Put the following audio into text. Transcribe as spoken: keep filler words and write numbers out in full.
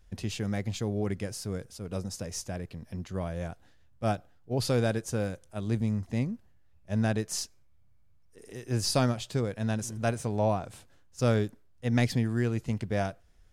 tissue and making sure water gets to it so it doesn't stay static and, and dry out. But also that it's a, a living thing and that it's it, there's so much to it and that it's, mm. that it's alive. So it makes me really think about